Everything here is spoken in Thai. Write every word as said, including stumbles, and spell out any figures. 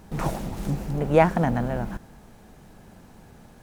นึกยากขนาดนั้นเลยเหรอ